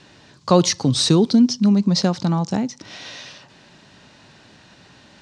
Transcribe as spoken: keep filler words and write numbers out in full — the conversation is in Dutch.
Coach consultant noem ik mezelf dan altijd.